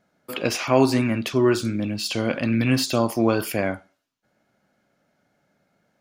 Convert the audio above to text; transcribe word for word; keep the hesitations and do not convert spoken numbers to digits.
He served as Housing and Tourism Minister and Minister of Welfare.